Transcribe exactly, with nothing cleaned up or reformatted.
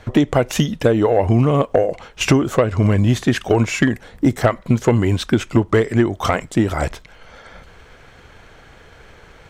Det parti, der i over hundrede år stod for et humanistisk grundsyn i kampen for menneskets globale ukrænkelige ret.